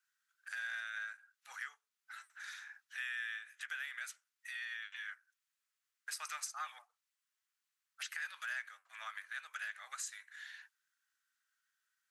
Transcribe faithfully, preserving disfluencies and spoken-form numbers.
é, no Rio, e, de Belém mesmo, e as pessoas dançavam, acho que é Leno Brega o nome, Leno Brega, algo assim.